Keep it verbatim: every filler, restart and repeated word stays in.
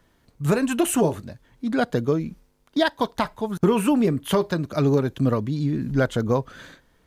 wręcz dosłowne. I dlatego jako tako rozumiem, co ten algorytm robi i dlaczego